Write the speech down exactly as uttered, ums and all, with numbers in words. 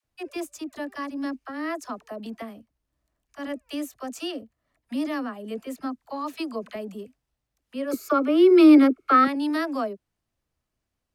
मैले त्यस चित्रकारीमा पाँच हप्ता बिताएँ, तर त्यसपछि मेरा भाइले त्यसमा कफी घोप्टाइदिए। मेरो सबै मेहनत पानीमा गयो।